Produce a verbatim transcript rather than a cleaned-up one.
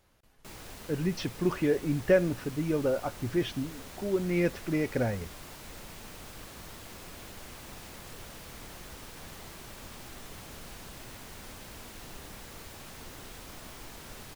It lytse ploechje yntern ferdielde aktivisten koe neat klear krije.